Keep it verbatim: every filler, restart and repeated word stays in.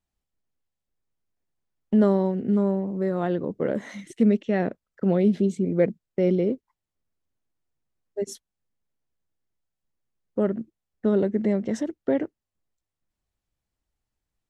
No, no veo algo, pero es que me queda como difícil ver tele, pues por todo lo que tengo que hacer, pero